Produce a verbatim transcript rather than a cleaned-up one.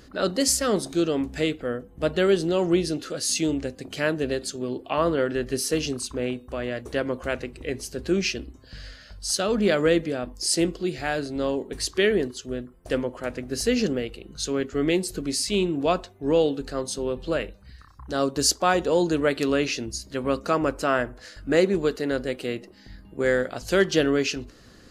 Now this sounds good on paper, but there is no reason to assume that the candidates will honor the decisions made by a democratic institution. Saudi Arabia simply has no experience with democratic decision making, so it remains to be seen what role the council will play. Now, despite all the regulations, there will come a time, maybe within a decade, where a third generation